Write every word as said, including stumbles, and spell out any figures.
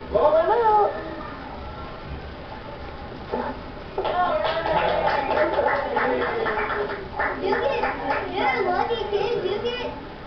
Okay na yun. You get, you're a lucky kid, you get